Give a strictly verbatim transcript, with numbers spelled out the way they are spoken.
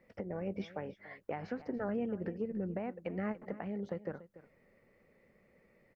شفت النوعيه دي شويه. يعني شفت النوعيه اللي بتغير من باب انها تبقى هي المسيطره.